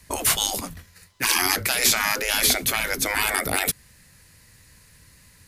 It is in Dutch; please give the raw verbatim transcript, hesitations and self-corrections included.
opvolgen. Ja, Kees die heeft zijn tweede termijn aan het eind